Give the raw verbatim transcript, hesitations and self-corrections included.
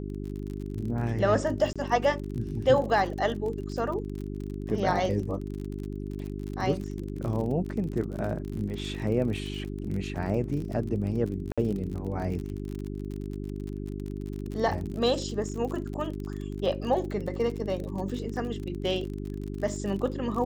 ما لو هي مثلا تحصل حاجة توجع القلب وتكسره، هي تبقى عادي عادي. برضه، عادي. بصي هو ممكن تبقى مش هي مش مش عادي قد ما هي بتبين ان هو عادي لا يعني. ماشي، بس ممكن تكون يعني ممكن ده كده كده يعني هو مفيش انسان مش بيتضايق، بس من كتر ما هو